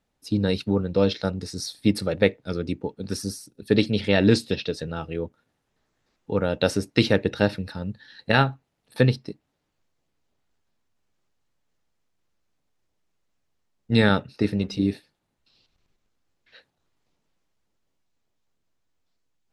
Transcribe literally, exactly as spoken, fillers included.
Tina, ich wohne in Deutschland, das ist viel zu weit weg. Also die, Po- das ist für dich nicht realistisch, das Szenario. Oder dass es dich halt betreffen kann. Ja, finde ich, de- ja, definitiv.